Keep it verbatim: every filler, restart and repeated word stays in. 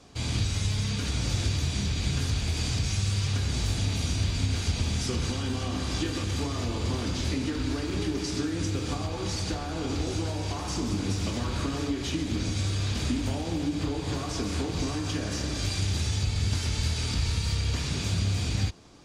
So climb on, give the throttle a punch, and get ready to experience the power, style, and overall awesomeness of our crowning achievement, the all-new Pro Cross and Pro Prime chassis.